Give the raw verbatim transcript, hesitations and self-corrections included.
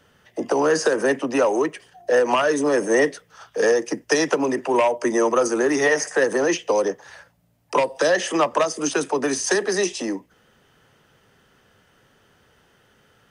Então, esse evento, dia oito, é mais um evento é, que tenta manipular a opinião brasileira e reescrevendo a história. Protesto na Praça dos Três Poderes sempre existiu.